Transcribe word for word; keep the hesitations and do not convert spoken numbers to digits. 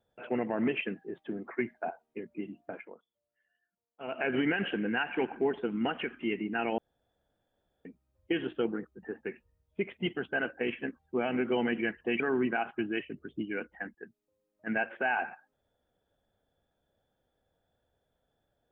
That's one of our missions, is to increase that here at P A D Specialists. Uh, as we mentioned, the natural course of much of P A D, not all. Here's a sobering statistic. sixty percent of patients who undergo a major amputation or revascularization procedure attempted. And that's sad.